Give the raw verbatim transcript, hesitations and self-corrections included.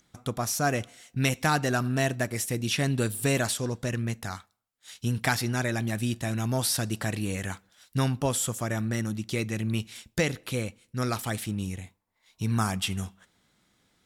fatto passare metà della merda che stai dicendo è vera solo per metà. Incasinare la mia vita è una mossa di carriera. Non posso fare a meno di chiedermi perché non la fai finire. Immagino